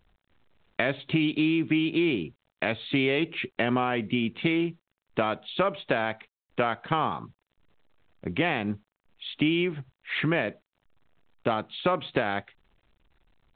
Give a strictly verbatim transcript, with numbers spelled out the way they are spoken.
S T E V E S C H M I D T dot substack dot com. Again, Steve Schmidt dot substack